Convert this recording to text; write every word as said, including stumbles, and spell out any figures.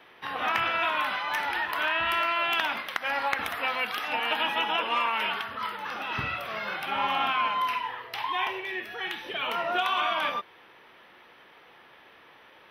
That looks so much shit. This is blind. ninety minute friend show. Done.